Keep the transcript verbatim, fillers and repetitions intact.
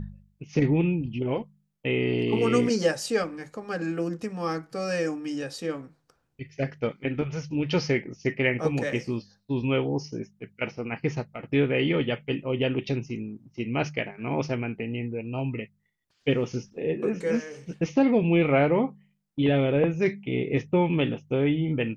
Según yo, Como una eh, humillación, es como el último acto de humillación. exacto. Entonces muchos se, se crean Ok, como que sus, sus nuevos este, personajes a partir de ahí o ya, pel- o ya luchan sin, sin máscara, ¿no? O sea, manteniendo el nombre. Pero se- es, ok. es, es algo muy raro y la verdad es de que esto me lo estoy inventando